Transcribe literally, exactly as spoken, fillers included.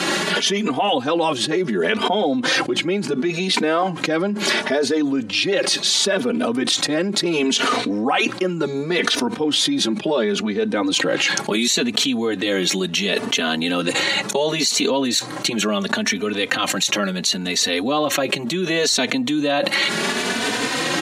Seton Hall held off Xavier at home, which means the Big East now, Kevin, has a legit seven of its ten teams right in the mix for postseason play as we head down the stretch. Well, you said the key word there is legit, John. You know, the, all these te- all these teams around the country go to their conference tournaments and they say, well, if I can do this, I can do that.